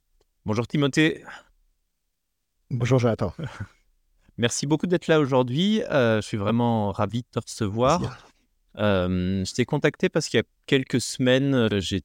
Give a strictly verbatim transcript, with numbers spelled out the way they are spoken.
Bonjour Timothée. Bonjour Jonathan. Merci beaucoup d'être là aujourd'hui. Euh, je suis vraiment ravi de te recevoir. Euh, je t'ai contacté parce qu'il y a quelques semaines, j'ai